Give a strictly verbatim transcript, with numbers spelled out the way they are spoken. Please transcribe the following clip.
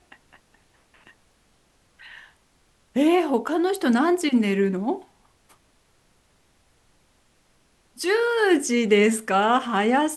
えー、他の人何時に寝るの？ じゅう 時ですか？早